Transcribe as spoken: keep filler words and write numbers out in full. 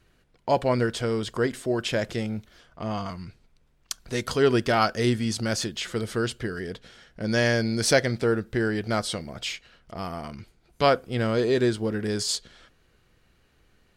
up on their toes, great forechecking. Um, they clearly got A V's message for the first period. And then the second, third period, not so much. Um, but, you know, it, it is what it is.